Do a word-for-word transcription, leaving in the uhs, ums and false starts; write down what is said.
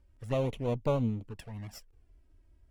as though it were a bond between us.